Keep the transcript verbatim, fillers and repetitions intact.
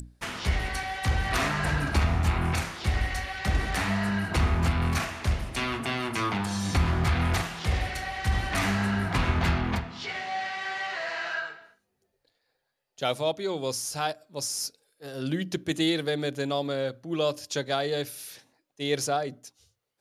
Ciao Fabio, was, was äh, läutet bei dir, wenn man den Namen Bulat Tshagayev dir sagt?